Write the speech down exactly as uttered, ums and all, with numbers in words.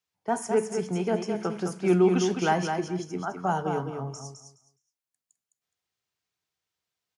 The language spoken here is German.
Das wirkt sich negativ auf das biologische Gleichgewicht im Aquarium aus.